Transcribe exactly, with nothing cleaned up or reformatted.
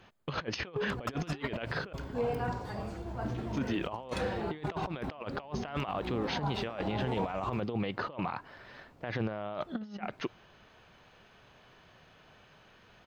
我就我就自己给他刻自己，然后因为到后面到了高三嘛，就是申请学校已经申请完了，后面都没课嘛，但是呢下周